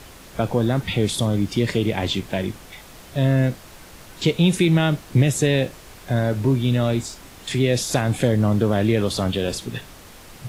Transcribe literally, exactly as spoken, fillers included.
و کلا پرسونالیتی خیلی عجیب غریب که این فیلم هم مثل بوگی نایتس توی سان فرناندو ولی لس آنجلس بوده.